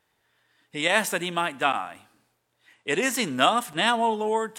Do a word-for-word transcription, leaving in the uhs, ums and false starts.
He asked that he might die. It is enough now, O Lord,